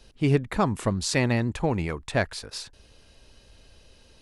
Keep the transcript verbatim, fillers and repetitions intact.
He had come from San Antonio, Texas.